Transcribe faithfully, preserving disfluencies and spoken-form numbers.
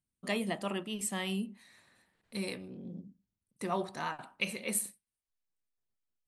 caes la Torre Pisa ahí, eh, te va a gustar. Es, es